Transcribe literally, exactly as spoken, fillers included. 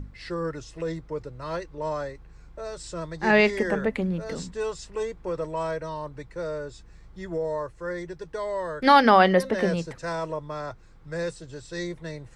Sure to sleep with a night light. Uh, some of you a ver, que tan pequeñito. Uh, still sleep with a light on because you are afraid of the dark. No, no, él no es pequeñito. And that's the title of my message this evening.